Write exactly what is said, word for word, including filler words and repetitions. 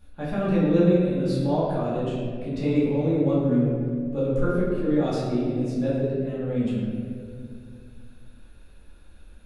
I found him living in a small cottage containing only one room, but a perfect curiosity in its method and arrangement.